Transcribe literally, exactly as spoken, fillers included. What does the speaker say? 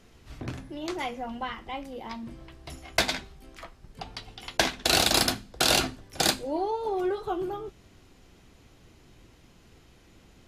นี่ใส่สองบาทได้กี่อันโอ้ลูกของน้อง